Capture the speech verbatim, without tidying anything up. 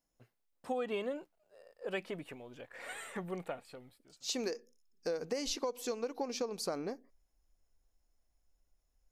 Poirier'in rakibi kim olacak? Bunu tartışalım istiyorsan. Şimdi e, değişik opsiyonları konuşalım seninle.